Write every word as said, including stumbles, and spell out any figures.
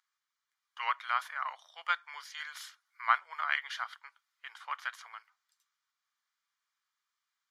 Dort las er auch Robert Musils »Mann ohne Eigenschaften« in Fortsetzungen.